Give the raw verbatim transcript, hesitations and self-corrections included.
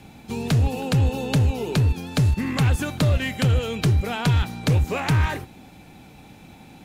Mas eu tô ligando pra provar